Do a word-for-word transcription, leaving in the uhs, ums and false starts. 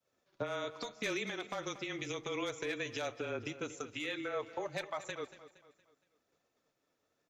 Këto kthjellime në fakt do të jenë bizotëruese edhe gjatë ditës së diel, por her pas here